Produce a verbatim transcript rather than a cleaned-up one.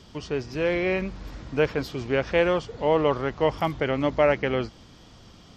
Buses lleguen, dejen sus viajeros o los recojan, pero no para que los